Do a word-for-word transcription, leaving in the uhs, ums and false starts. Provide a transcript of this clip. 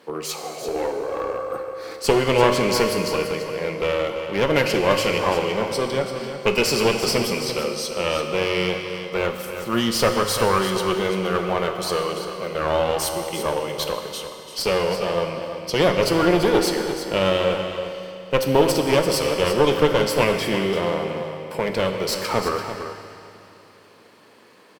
Horror. So we've been watching The Simpsons lately, and uh, we haven't actually watched any Halloween episodes yet, but this is what The Simpsons does. Uh, they they have three separate stories within their one episode, and they're all spooky Halloween stories. So, um, so yeah, that's what we're going to do this year. Uh, that's most of the episode. Uh, really quick, I just wanted to um, point out this cover.